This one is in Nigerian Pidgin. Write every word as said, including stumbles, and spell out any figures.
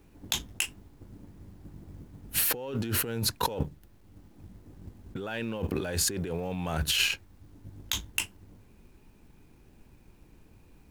four different cup line up like say they wan match.